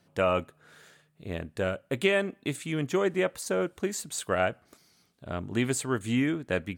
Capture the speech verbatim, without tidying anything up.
Doug. And uh, again, if you enjoyed the episode, please subscribe. Um, leave us a review. That'd be